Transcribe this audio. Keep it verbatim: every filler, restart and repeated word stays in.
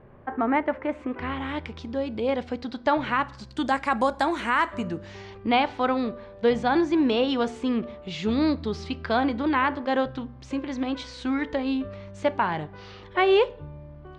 momento eu fiquei assim, caraca, que doideira, foi tudo tão rápido, tudo acabou tão rápido, né? Foram dois anos e meio, assim, juntos, ficando, e do nada o garoto simplesmente surta e separa. Aí,